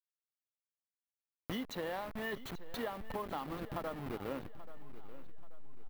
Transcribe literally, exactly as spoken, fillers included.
이 재앙에 죽지 않고 남은 사람들은